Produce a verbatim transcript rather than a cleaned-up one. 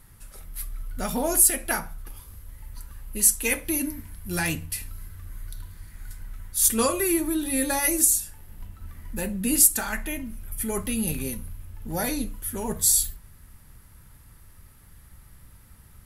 The whole setup is kept in light. Slowly you will realize that this started floating again. Why it floats?